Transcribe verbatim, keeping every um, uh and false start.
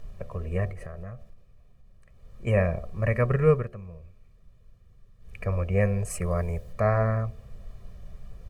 kuliah di sana. Ya, mereka berdua bertemu. Kemudian si wanita